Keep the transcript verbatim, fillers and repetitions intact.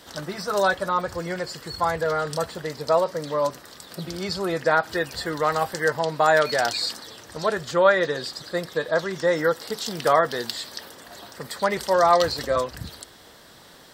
And these little economical units that you find around much of the developing world can be easily adapted to run off of your home biogas. And what a joy it is to think that every day your kitchen garbage from twenty-four hours ago